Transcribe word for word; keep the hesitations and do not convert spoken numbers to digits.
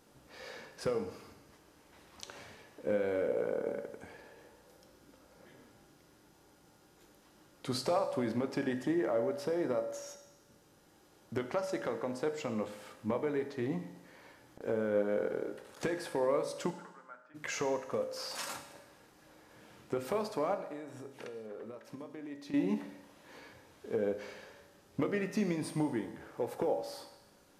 So uh, to start with motility, I would say that the classical conception of mobility uh, takes for us two problematic shortcuts. The first one is uh, that mobility, uh, mobility means moving, of course.